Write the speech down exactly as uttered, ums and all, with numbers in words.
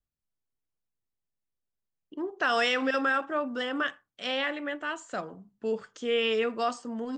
Então, é, o meu maior problema é a alimentação, porque eu gosto muito